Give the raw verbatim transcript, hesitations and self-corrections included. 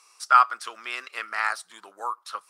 stop until men en masse do the work to